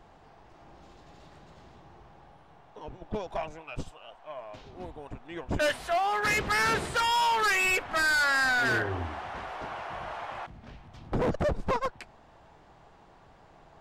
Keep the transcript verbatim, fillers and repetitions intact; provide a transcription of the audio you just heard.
I'm causing this. Uh, we're going to New York City. The Soul Reaper! Soul Reaper! What the fuck?